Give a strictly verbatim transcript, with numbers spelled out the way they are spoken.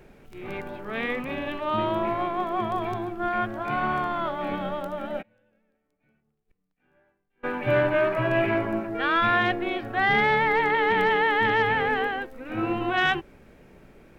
Keeps raining all the time. Life is bare, gloom and